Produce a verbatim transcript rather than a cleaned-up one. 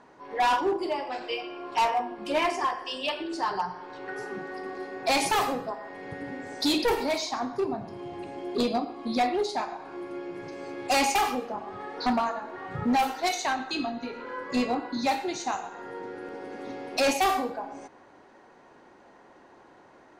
राहु ग्रह मंडे एवं ग्रह शांति यज्ञशाला। ऐसा होगा केतु ग्रह शांति मंदिर एवं यज्ञशाला। ऐसा होगा हमारा नवग्रह शांति मंदिर एवं यज्ञशाला। ऐसा होगा